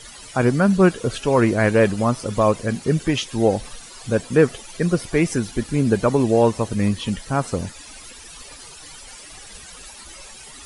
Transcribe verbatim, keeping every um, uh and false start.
I remembered a story I read once about an impish dwarf that lived in the spaces between the double walls of an ancient castle.